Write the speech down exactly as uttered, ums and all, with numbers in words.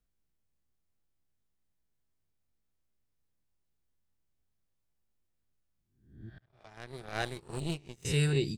Vale, vale. Oye, qué chévere. ¿Y